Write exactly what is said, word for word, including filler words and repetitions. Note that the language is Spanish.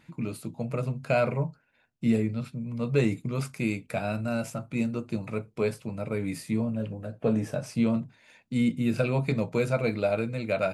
vehículos. Tú compras un carro y hay unos, unos vehículos que cada nada están pidiéndote un repuesto, una revisión, alguna actualización y, y es algo que no puedes arreglar en el garaje